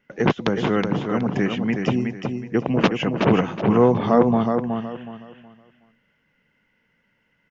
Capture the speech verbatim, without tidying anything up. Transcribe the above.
F C Barcelona bamuteje imiti yo kumufasha gukura Gro Harlem